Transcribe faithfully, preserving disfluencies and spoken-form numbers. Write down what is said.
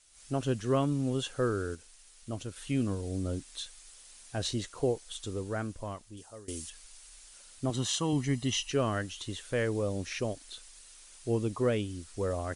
Not a drum was heard, not a funeral note, as his corpse to the rampart we hurried. Not a soldier discharged his farewell shot, o'er the grave where our